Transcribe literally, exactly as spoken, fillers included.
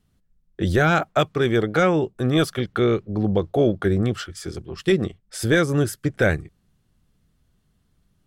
Я опровергал несколько глубоко укоренившихся заблуждений, связанных с питанием.